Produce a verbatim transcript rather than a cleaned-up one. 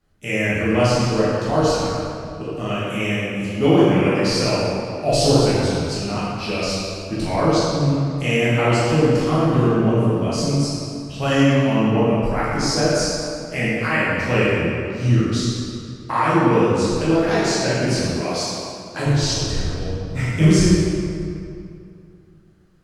and her lessons were at Guitar Center. Uh, and if you go in there, they sell all sorts of instruments and not just guitars. Mm-hmm. And I was killing time during one of her lessons, playing on one of the practice sets, and I hadn't played in years. I was, and like I expected some rust. I was so terrible. It was